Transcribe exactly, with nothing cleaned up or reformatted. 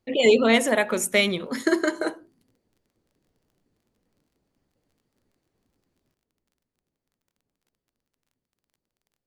El que dijo eso era costeño.